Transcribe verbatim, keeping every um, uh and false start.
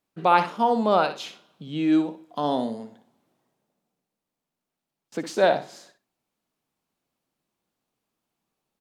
by how much you own. Success.